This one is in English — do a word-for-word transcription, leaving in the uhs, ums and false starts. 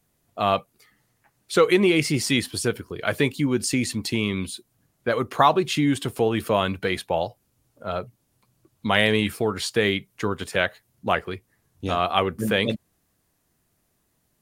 Uh, so in the A C C specifically, I think you would see some teams that would probably choose to fully fund baseball. Uh, Miami, Florida State, Georgia Tech, likely. Yeah. Uh, I would think.